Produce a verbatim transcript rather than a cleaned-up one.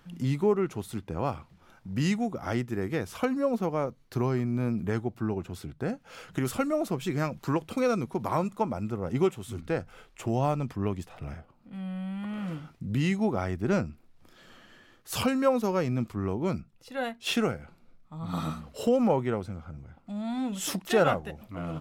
이거를 줬을 때와 미국 아이들에게 설명서가 들어있는 레고 블록을 줬을 때 그리고 설명서 없이 그냥 블록 통에다 넣고 마음껏 만들어라 이걸 줬을 때 좋아하는 블록이 달라요. 음. 미국 아이들은 설명서가 있는 블록은 싫어해. 싫어해요. 아. 홈워크라고 생각하는 거예요. 음, 숙제라고. 네.